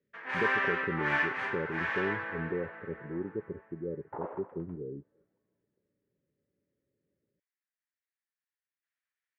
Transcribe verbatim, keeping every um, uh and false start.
Dopo qualche mese, Sherrington andò a Strasburgo per studiare proprio con Weiss.